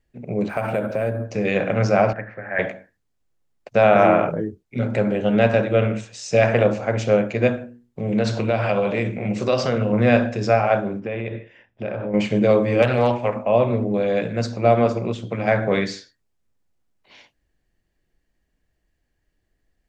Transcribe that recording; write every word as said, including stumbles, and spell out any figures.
والحفلة بتاعت أنا زعلتك في حاجة ده، ايوه ايوه. كان بيغنيها تقريبا في الساحل أو في حاجة شبه كده، والناس كلها حواليه، والمفروض أصلا الأغنية تزعل وتضايق. لا هو مش متضايق، هو بيغني وهو فرحان، والناس كلها عمالة ترقص وكل حاجة كويسة.